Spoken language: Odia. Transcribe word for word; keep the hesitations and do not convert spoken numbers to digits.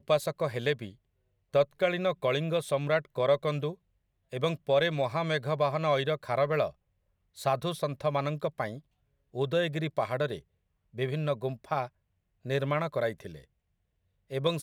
ଉପାସକ ହେଲେ ବି ତତ୍କାଳୀନ କଳିଙ୍ଗ ସମ୍ରାଟ କରକନ୍ଦୁ ଏବଂ ପରେ ମହାମେଘବାହନ ଐର ଖାରବେଳ ସାଧୁସନ୍ଥମାନଙ୍କ ପାଇଁ ଉଦୟଗିରି ପାହାଡ଼ରେ ବିଭିନ୍ନ ଗୁମ୍ଫା ନିର୍ମାଣ କରାଇଥିଲେ ଏବଂ